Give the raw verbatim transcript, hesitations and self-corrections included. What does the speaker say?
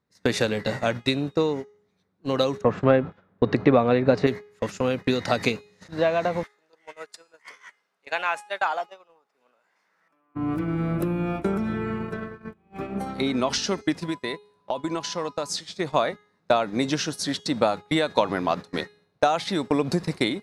Special এটা। আর দিন তো নো ডাউট সবসময় প্রত্যেকটি বাঙালির কাছে সবসময় প্রিয় থাকে। জায়গাটা খুব সুন্দর মনে হচ্ছে, এখানে আসলে একটা আলাদা অনুভূতি মনে হয়। এই নশ্বর পৃথিবীতে অবিনশ্বরতা সৃষ্টি হয় তার নিজস্ব সৃষ্টি বা ক্রিয়াকর্মের মাধ্যমে। তার সেই উপলব্ধি থেকেই